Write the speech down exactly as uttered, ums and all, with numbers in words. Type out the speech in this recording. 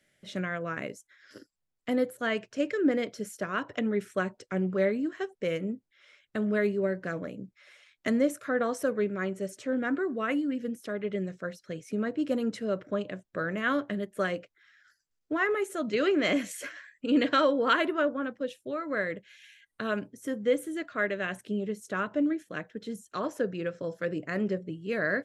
in our lives. And it's like, take a minute to stop and reflect on where you have been and where you are going. And this card also reminds us to remember why you even started in the first place. You might be getting to a point of burnout and it's like, why am I still doing this? You know, why do I want to push forward? Um, so this is a card of asking you to stop and reflect, which is also beautiful for the end of the year.